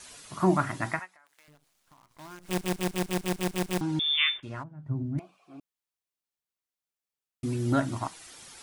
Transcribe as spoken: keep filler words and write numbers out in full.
không phải là các họ có kéo ra thùng ấy, mình mượn của họ